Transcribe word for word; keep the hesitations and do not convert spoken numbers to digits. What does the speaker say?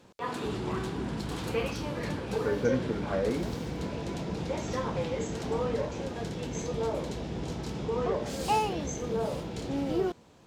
الحقيقية